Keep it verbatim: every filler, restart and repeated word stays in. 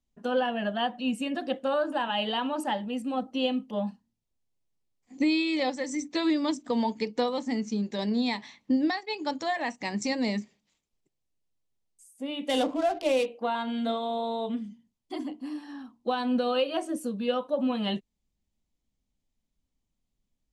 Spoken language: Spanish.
La verdad, y siento que todos la bailamos al mismo tiempo. Sí, o sea, sí estuvimos como que todos en sintonía, más bien con todas las canciones. Sí, te lo juro que cuando, cuando ella se subió como en el